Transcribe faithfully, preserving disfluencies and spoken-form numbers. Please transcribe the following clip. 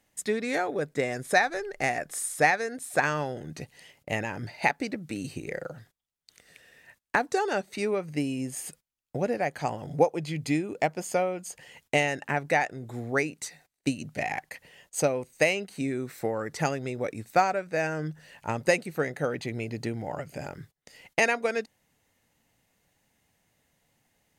Studio with Dan Savin at Savin Sound, and I'm happy to be here. I've done a few of these, what did I call them? What Would You Do episodes, and I've gotten great feedback. So thank you for telling me what you thought of them. Um, thank you for encouraging me to do more of them. And I'm going to